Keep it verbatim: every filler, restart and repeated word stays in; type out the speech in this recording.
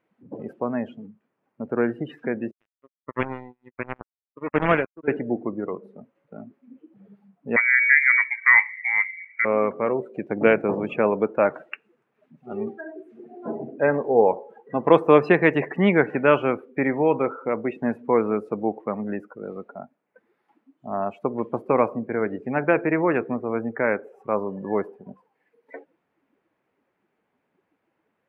explanation. Натуралистическое объяснение. Вы понимали, откуда эти буквы берутся. Да. Я... По-русски тогда это звучало бы так. эн о. Но просто во всех этих книгах и даже в переводах обычно используются буквы английского языка, чтобы по сто раз не переводить. Иногда переводят, но это возникает сразу двойственность.